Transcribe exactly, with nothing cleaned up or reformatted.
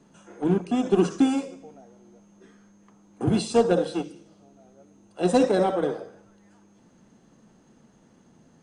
उनकी दृष्टि भविष्यदर्शी, ऐसा ही कहना पड़ेगा।